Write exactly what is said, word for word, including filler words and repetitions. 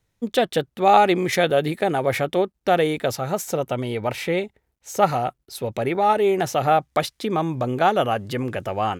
पञ्चचत्वारिंशदधिकनवशतोत्तरैकसहस्रतमे वर्षे सः स्वपरिवारेण सह पश्चिमं बङ्गालराज्यं गतवान्।